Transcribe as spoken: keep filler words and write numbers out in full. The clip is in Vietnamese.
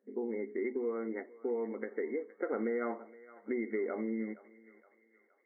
Thì cô nghệ sĩ, cô nhạc, cô mà ca sĩ rất là mê ông. Đi vì ông